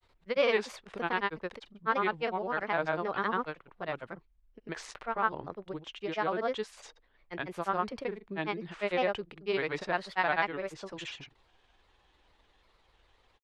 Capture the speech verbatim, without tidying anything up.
This, the fact that this body of water has no outlet whatever, makes a problem of which geologists and scientific men fail to give a satisfactory solution.